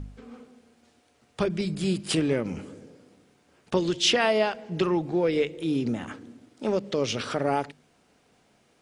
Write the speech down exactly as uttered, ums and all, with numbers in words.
победителем, получая другое имя. И вот тоже характер.